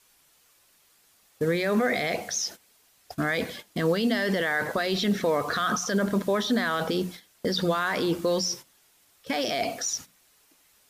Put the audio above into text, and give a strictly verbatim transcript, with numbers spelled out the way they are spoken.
three over x. All right, and we know that our equation for a constant of proportionality is y equals kx.